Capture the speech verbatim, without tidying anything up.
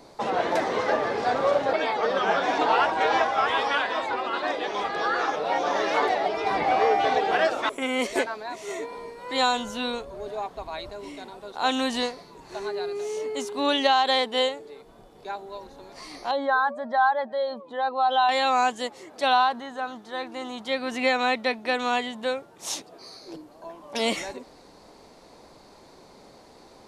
प्रियांशु, वो जो आपका भाई था, वो क्या नाम था उसका? अनुज। कहाँ जा रहे थे? स्कूल जा रहे थे। क्या हुआ उस समय? यहाँ से जा रहे थे, ट्रक वाला आया, वहाँ से चढ़ा दी, हम ट्रक से नीचे घुस गए, हमारी टक्कर मारी तो।